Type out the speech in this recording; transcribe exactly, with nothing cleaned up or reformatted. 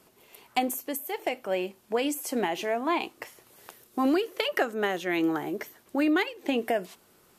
and specifically ways to measure length. When we think of measuring length, we might think of